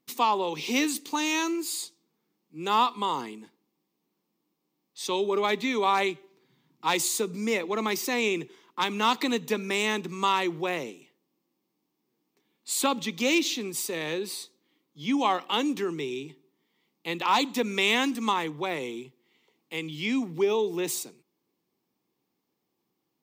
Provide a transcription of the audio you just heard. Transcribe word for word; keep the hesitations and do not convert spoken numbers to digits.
follow his plans, not mine. So what do I do? I, I submit. What am I saying? I'm not going to demand my way. Subjugation says, you are under me, and I demand my way, and you will listen.